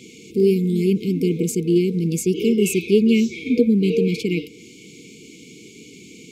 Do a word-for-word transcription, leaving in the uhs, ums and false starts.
yang lain agar bersedia menyisihkan rezekinya untuk membantu masyarakat.